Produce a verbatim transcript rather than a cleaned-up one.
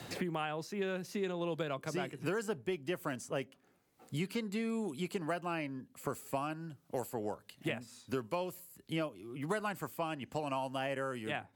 a few miles. See you, see you in a little bit. I'll come see, back. There is a big difference. Like, you can do, you can redline for fun or for work. Yes. And they're both, you know, you redline for fun, you pull an all-nighter, you're yeah.